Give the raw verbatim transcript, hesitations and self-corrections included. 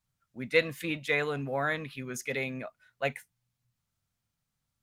We didn't feed Jaylen Warren. He was getting like